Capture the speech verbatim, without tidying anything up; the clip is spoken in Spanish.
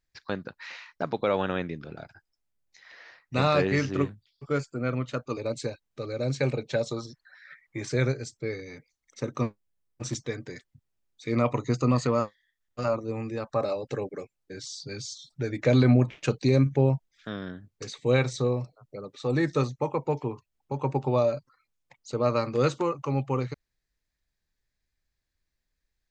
descuento. Tampoco era bueno vendiendo, la verdad. Nada, aquí Entonces, el sí. truco es tener mucha tolerancia, tolerancia al rechazo es- y ser, este, ser con- consistente. Sí, no, porque esto no se va a dar de un día para otro, bro. Es, es dedicarle mucho tiempo, mm, esfuerzo, pero pues solitos, poco a poco, poco a poco va, se va dando. Es por, como por